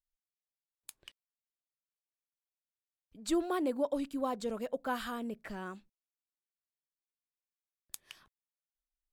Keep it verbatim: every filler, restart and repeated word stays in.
Juma nĩguo ũhiki wa Njoroge ũkahanĩka.